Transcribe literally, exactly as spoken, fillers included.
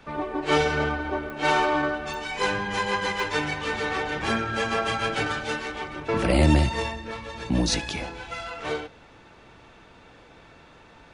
Vreme muzike.